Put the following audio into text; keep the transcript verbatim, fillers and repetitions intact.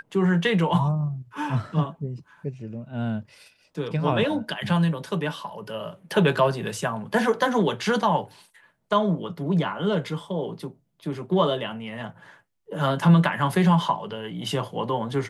就是这种。哦，啊，对，个指路，嗯，对，我没有挺好的。赶上那种特别好的、特别高级的项目，但是但是我知道，当我读研了之后，就就是过了两年啊，呃，他们赶上非常好的一些活动，就是